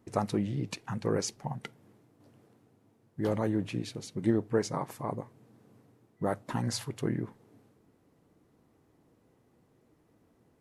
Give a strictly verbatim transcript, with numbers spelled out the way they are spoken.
and to yield and to respond. We honor you, Jesus. We give you praise, our Father. We are thankful to you.